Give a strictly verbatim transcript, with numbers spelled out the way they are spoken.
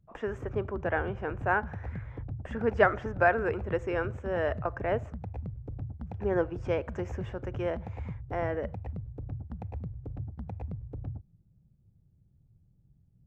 Przez ostatnie półtora miesiąca przechodziłam przez bardzo interesujący okres. Mianowicie, jak ktoś słyszał takie e,